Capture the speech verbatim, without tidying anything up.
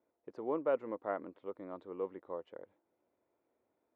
It's a one-bedroom apartment looking onto a lovely courtyard.